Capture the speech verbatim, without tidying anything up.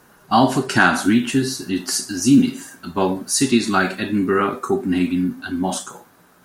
Alpha Cats reaches its zenith above cities like Edinburgh, Copenhagen and Moscow.